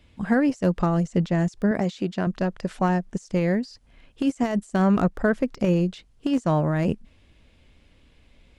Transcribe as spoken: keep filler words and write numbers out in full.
"Hurry so, Polly," said Jasper, as she jumped up to fly up the stairs. "He's had some a perfect age. He's all right."